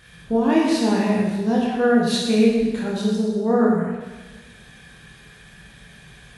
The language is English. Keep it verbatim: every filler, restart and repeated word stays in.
Wise I have let her escape because of the word.